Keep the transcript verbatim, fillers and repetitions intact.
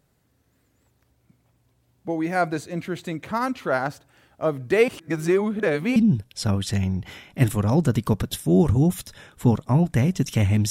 But we have this interesting contrast of David win zou zijn. En vooral dat ik op het voorhoofd voor altijd het geheim